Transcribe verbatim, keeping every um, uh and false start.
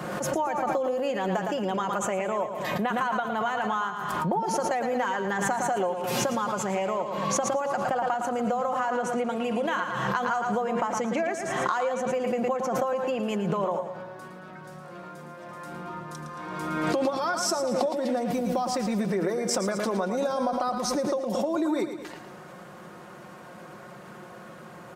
Sport, patuloy rin ang dating ng mga pasahero. Nakabang naman ang mga bus sa terminal na sasalo sa mga pasahero. Sa Port of Calapan sa Mindoro, halos limang libo na ang outgoing passengers ayon sa Philippine Ports Authority, Mindoro. Tumaas ang COVID nineteen positivity rate sa Metro Manila matapos nitong Holy Week.